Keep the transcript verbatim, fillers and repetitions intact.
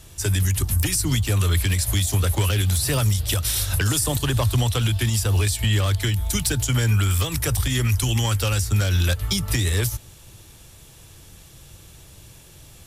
Ça débute dès ce week-end avec une exposition d'aquarelles et de céramique. Le centre départemental de tennis à Bressuire accueille toute cette semaine le vingt-quatrième tournoi international I T F.